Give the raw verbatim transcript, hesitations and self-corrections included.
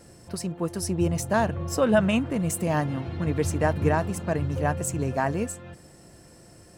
tus impuestos y bienestar solamente en este año. Universidad gratis para inmigrantes ilegales.